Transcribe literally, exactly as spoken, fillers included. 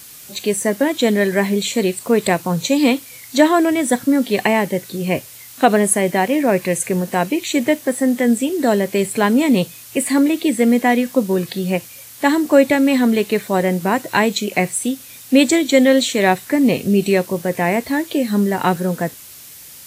फौज के सरबराह जनरल राहिल शरीफ कोयटा पहुंचे हैं, जहां उन्होंने जख्मियों की अयादत की है। खबर रसां इदारे रॉयटर्स के मुताबिक शिद्दत पसंद तंजीम दौलत इस्लामिया ने इस हमले की जिम्मेदारी कबूल की है। ताहम कोयटा में हमले के फौरन बाद आई जी एफ सी मेजर जनरल शराफकन ने मीडिया को बताया था कि हमला आवरों का